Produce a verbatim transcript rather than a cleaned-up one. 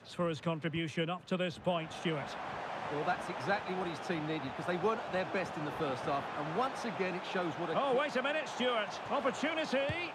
For his contribution up to this point, Stuart. Well, that's exactly what his team needed, because they weren't at their best in the first half, and once again it shows what a... Oh, wait a minute, Stuart. Opportunity.